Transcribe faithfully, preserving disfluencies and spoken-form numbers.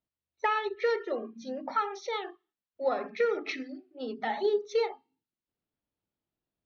在这种情况下，我祝持你的意见。